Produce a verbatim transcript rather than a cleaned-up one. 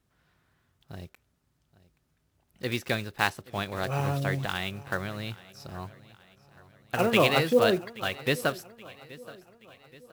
Like, if he's going to pass the point where like people um, start dying permanently, so I don't, I don't think know. it is, but like, like this stuff.